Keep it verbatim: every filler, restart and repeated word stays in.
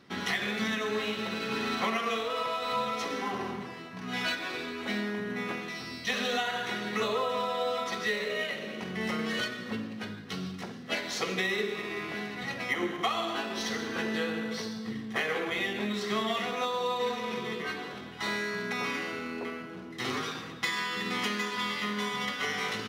And then we gonna blow tomorrow, just like we blow today. Someday your boat certainly does, and a wind's gonna blow you.